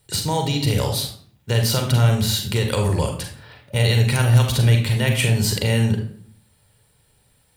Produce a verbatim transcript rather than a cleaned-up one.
small details that sometimes get overlooked. And, and it kind of helps to make connections and